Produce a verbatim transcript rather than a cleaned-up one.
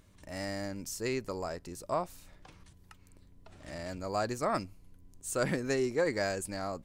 and see, the light is off and the light is on. So there you go, guys. Now